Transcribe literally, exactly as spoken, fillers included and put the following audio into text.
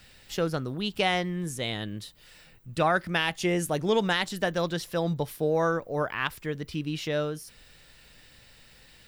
shows on the weekends and dark matches, like little matches that they'll just film before or after the T V shows.